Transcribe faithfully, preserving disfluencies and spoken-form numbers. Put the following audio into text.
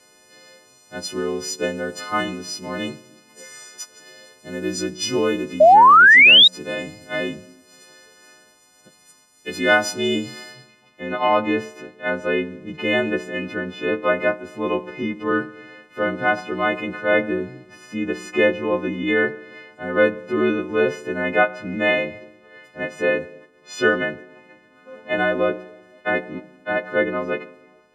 That's where we'll spend our time this morning. And it is a joy to be here with you guys today. I, if you ask me, in August, as I began this internship, I got this little paper from Pastor Mike and Craig to see the schedule of the year. I read through the list and I got to May, and it said, sermon. And I looked at, at Craig and I was like,